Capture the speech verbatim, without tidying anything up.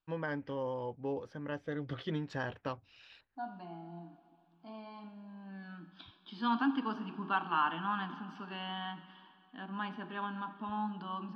Momento, boh, sembra essere un pochino incerta. Va bene. Ehm, ci sono tante cose di cui parlare, no? Nel senso che ormai se apriamo il mappamondo, mi